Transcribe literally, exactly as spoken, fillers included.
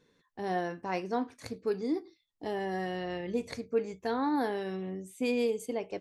Euh, par exemple, Tripoli, euh, les Tripolitains, euh, c'est, c'est la capitale.